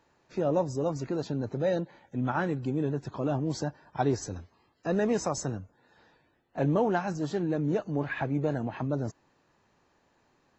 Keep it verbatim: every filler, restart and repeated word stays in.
فيها لفظ لفظ كده عشان نتبين المعاني الجميلة التي قالها موسى عليه السلام. النبي صلى الله عليه وسلم المولى عز وجل لم يأمر حبيبنا محمدا